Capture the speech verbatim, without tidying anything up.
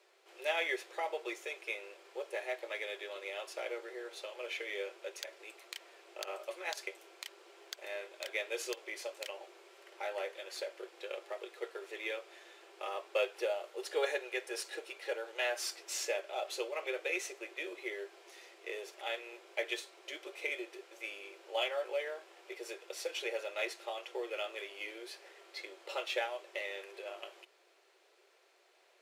Now you're probably thinking, what the heck am I going to do on the outside over here? So I'm going to show you a, a technique uh, of masking. And again, this will be something I'll highlight in a separate, uh, probably quicker video. Uh, but uh, let's go ahead and get this cookie cutter mask set up. So what I'm going to basically do here is I'm, I just duplicated the line art layer because it essentially has a nice contour that I'm going to use to punch out and uh,